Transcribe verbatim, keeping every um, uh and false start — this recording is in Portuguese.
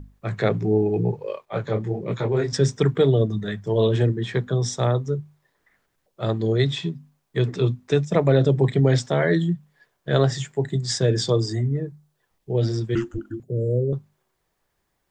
acabou, acabou, acabou a gente se atropelando, né? Então ela geralmente fica cansada à noite. Eu, eu tento trabalhar até um pouquinho mais tarde. Ela assiste um pouquinho de série sozinha, ou às vezes vejo com ela.